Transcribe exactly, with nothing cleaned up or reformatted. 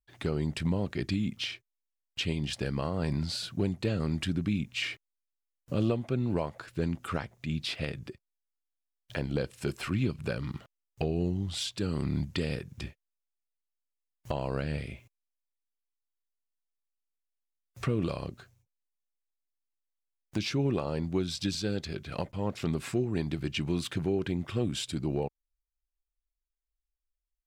going to market each, changed their minds, went down to the beach. A lumpen rock then cracked each head, and left the three of them all stone dead. R A Prologue. The shoreline was deserted apart from the four individuals cavorting close to the wall.